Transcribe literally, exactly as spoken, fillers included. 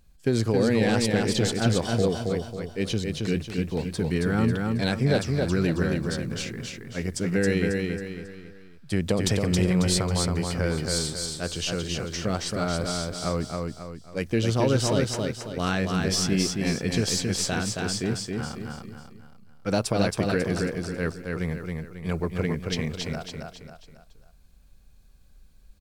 physical, physical or any aspect, aspect, it's just as, as a whole, whole, whole it's just, it's just good, good people, people to be around, around. And I think and that's, I think that's really, really rare in this industry. Like it's like a very, very, very dude, don't dude, take don't a meeting with someone, someone because, because that just shows, that just shows you don't trust us. us. I would, I would, I would, like there's just all this like, like lies and deceit, and it just is sad to see. But that's why that's why that's great is they're putting it, you know, we're putting it change, change, change.